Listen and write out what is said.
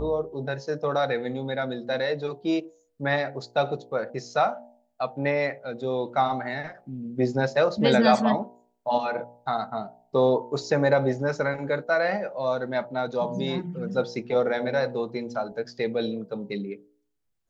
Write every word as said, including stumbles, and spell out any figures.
और उधर से थोड़ा रेवेन्यू मेरा मिलता रहे, जो कि मैं उसका कुछ हिस्सा अपने जो काम है, बिजनेस है, उसमें लगा बिजनेस में। पाऊँ। और हाँ हाँ, तो उससे मेरा बिजनेस रन करता रहे और मैं अपना जॉब भी मतलब सिक्योर रहे मेरा दो तीन साल तक स्टेबल इनकम के लिए।